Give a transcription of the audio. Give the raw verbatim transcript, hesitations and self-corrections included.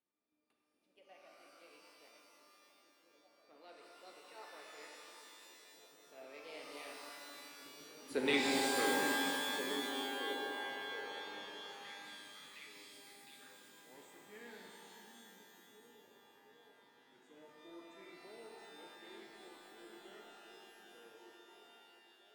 Get back up there, Jimmy. Come on, lovely, lovely chop right there. So again, yeah. It's a new